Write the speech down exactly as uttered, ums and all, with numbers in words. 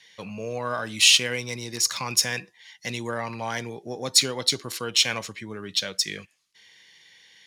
more? Are you sharing any of this content anywhere online? Wh- wh- What's your what's your preferred channel for people to reach out to you?